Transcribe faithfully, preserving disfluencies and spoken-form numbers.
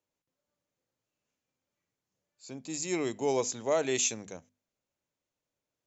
синтезируй голос льва лещенко